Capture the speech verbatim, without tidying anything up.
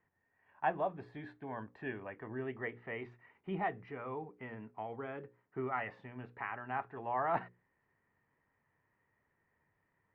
I love the Sue Storm too, like a really great face. He had Joe in All Red, who I assume is patterned after Laura.